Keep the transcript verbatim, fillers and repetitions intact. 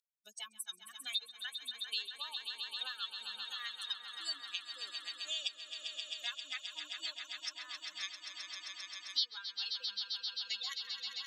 ประจำสำนักนายกรัฐมนตรีก็กล่าวถึงการขับเคลื่อนแผนเปิดประเทศรับนักท่องเที่ยวต่างชาติที่วางไว้เป็นระยะ